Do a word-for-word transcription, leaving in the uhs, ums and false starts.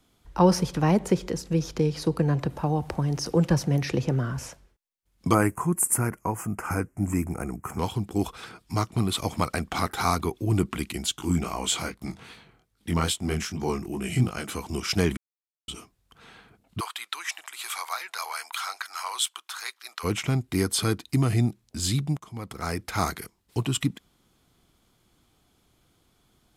Aussicht, Weitsicht ist wichtig, sogenannte Powerpoints und das menschliche Maß. Bei Kurzzeitaufenthalten wegen einem Knochenbruch mag man es auch mal ein paar Tage ohne Blick ins Grüne aushalten. Die meisten Menschen wollen ohnehin einfach nur schnell wieder nach Hause. Doch die durchschnittliche Verweildauer im Krankenhaus beträgt in Deutschland derzeit immerhin sieben Komma drei Tage. Und es gibt